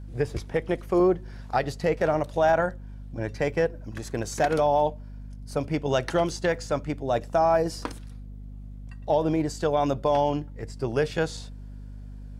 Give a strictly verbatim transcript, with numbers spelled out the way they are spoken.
This is picnic food. I just take it on a platter. I'm going to take it. I'm just going to set it all. Some people like drumsticks. Some people like thighs. All the meat is still on the bone. It's delicious.